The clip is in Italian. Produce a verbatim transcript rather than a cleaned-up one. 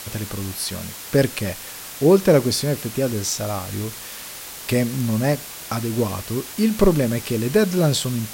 le produzioni, perché oltre alla questione effettiva del salario che non è adeguato, il problema è che le deadline sono